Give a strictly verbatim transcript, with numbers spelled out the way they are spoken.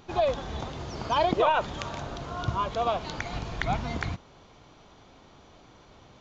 direct हां शाबाश